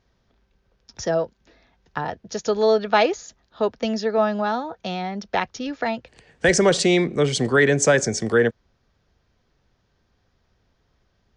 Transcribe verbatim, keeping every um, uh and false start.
So uh, just a little advice. Hope things are going well. And back to you, Frank. Thanks so much, team. Those are some great insights and some great information.